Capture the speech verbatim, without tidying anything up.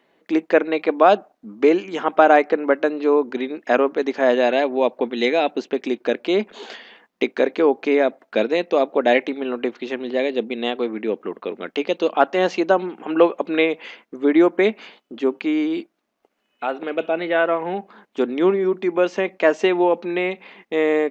Click करने के बाद बेल यहाँ पर आइकन बटन जो ग्रीन एरो पे दिखाया जा रहा है वो आपको मिलेगा। आप उस पर क्लिक करके टिक करके ओके आप कर दें तो आपको डायरेक्ट ईमेल नोटिफिकेशन मिल जाएगा जब भी नया कोई वीडियो अपलोड करूँगा। ठीक है, तो आते हैं सीधा हम लोग अपने वीडियो पे, जो कि आज मैं बताने जा रहा हूँ जो न्यू यूट्यूबर्स हैं कैसे वो अपने